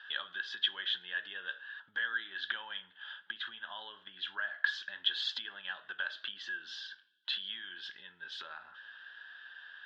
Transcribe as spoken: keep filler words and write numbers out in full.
of this situation, the idea that Barry is going between all of these wrecks and just stealing out the best pieces to use in this uh